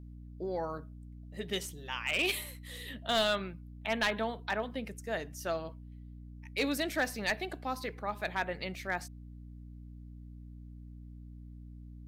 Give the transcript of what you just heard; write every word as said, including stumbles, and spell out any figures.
or this lie. um, and I don't, I don't think it's good. So it was interesting. I think Apostate Prophet had an interest